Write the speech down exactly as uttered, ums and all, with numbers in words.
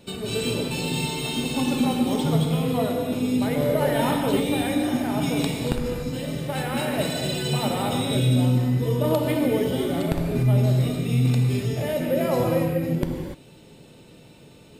Conta pra moça, ela chama, vai ensaiar, pô, ensaiar, ensaiar, pô. Ensaiar é parar, né? Eu tava ouvindo hoje, cara, é bem a hora, hein?